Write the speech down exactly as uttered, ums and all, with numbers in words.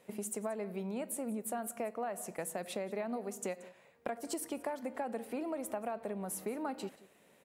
Фестиваля в Венеции «Венецианская классика», сообщает РИА Новости. Практически каждый кадр фильма реставраторы Мосфильма